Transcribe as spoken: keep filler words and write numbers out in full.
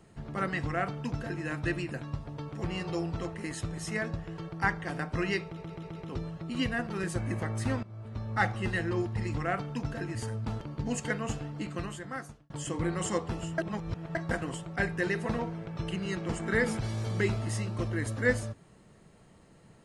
para mejorar tu calidad de vida, poniendo un toque especial a cada proyecto y llenando de satisfacción a quienes lo utilizarán tu calidad. Búscanos y conoce más sobre nosotros. Contáctanos al teléfono quinientos tres, veinticinco treinta y tres